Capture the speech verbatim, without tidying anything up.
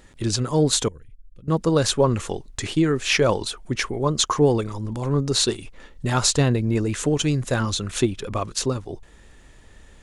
It is an old story, but not the less wonderful to hear of shells which were once crawling on the bottom of the sea, now standing nearly fourteen thousand feet above its level.